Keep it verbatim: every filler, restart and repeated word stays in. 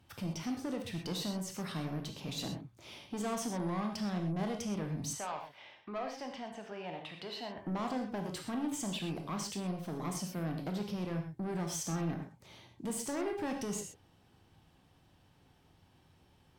contemplative traditions for higher education. He's also a longtime meditator himself, most intensively in a tradition modeled by the twentieth century Austrian philosopher and educator Rudolf Steiner. The Steiner practice